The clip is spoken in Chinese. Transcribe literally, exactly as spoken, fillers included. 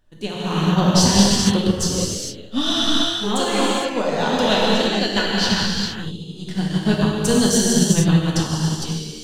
电话，然后三十都不接啊，然后这有鬼啊！对，就是那个当下，你你可能会帮，真的是你会帮他找到。